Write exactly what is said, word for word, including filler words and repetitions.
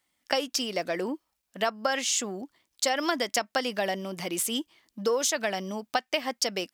ಕೈಚೀಲಗಳು, rubber shoe, ಚರ್ಮದ ಚಪ್ಪಲಿಗಳನ್ನು ಧರಿಸಿ ದೋಷಗಳನ್ನು ಪತ್ತೆಹಚ್ಚಬೇಕು.